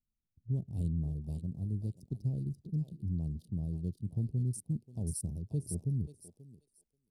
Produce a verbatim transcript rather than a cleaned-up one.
Nur einmal waren alle sechs beteiligt und manchmal wirkten Komponisten außerhalb der Gruppe mit.